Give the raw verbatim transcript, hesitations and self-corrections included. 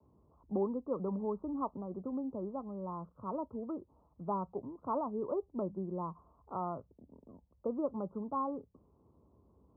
Bốn cái kiểu đồng hồ sinh học này thì Thu Minh thấy rằng là khá là thú vị và cũng khá là hữu ích, bởi vì là uh, cái việc mà chúng ta